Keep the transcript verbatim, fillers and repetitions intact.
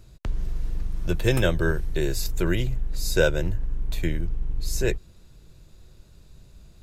The PIN number is three seven two six.